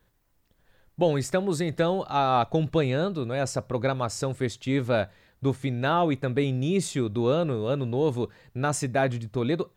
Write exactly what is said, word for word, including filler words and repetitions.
Bom, estamos então acompanhando, né, essa programação festiva do final e também início do ano, ano novo, na cidade de Toledo.